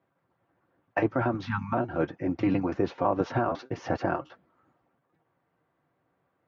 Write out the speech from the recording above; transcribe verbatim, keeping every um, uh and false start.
Abraham's young manhood in dealing with his father's house is set out.